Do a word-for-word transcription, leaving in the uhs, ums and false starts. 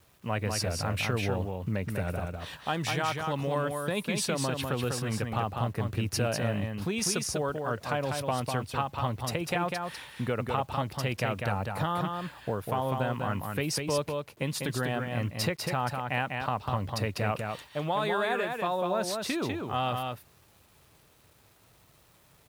Like I like said, I said, I'm sure, I'm sure we'll, we'll make, make that, that up. up. I'm Jacques, Jacques Lamour. Thank, Thank you so much for listening to Pop Punk and Pizza. Pizza. And, and please support our title sponsor, Pop Punk Takeout. You can go to pop punk takeout dot com or follow them on Facebook, Instagram, and TikTok at Pop Punk Takeout. And while you're at it, follow us too.